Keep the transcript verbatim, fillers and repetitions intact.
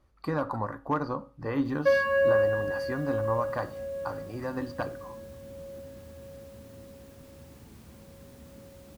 Queda como recuerdo de ellos la denominación de la nueva calle, Avenida del Talgo.